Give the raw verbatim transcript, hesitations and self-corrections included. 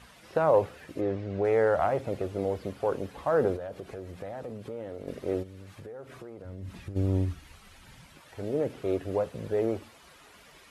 self is where I think is the most important part of that, because that again is their freedom to communicate what they